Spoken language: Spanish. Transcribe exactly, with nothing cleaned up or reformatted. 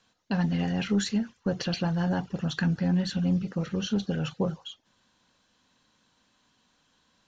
La bandera de Rusia fue trasladada por los campeones olímpicos rusos de los Juegos.